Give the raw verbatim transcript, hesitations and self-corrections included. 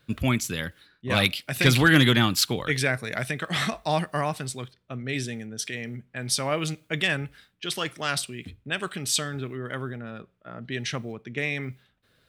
points there. Yeah, like, because we're going to go down and score. Exactly. I think our, our offense looked amazing in this game. And so I was, again, just like last week, never concerned that we were ever going to uh, be in trouble with the game.